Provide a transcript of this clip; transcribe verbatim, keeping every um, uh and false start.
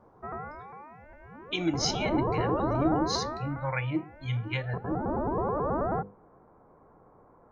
Imensi aneggaru d yiwen seg yimḍuriyen yemgaraden.